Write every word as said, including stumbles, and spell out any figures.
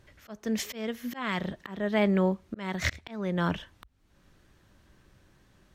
fod yn ffurf fer ar yr enw Merch Elinor.